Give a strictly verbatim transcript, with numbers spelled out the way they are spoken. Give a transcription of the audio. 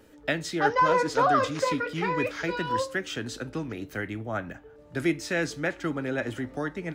N C R Plus is under G C Q with heightened restrictions until May thirty-first. David says Metro Manila is reporting an